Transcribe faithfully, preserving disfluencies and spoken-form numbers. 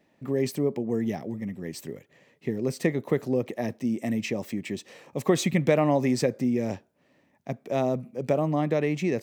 graze through it, but we're, yeah, we're going to graze through it. Here, let's take a quick look at the N H L futures. Of course, you can bet on all these at the uh, at uh, bet online dot a g. That's